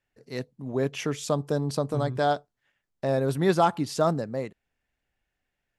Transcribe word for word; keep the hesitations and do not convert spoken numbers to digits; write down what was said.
It Witch or something, something mm-hmm. like that. And it was Miyazaki's son that made it.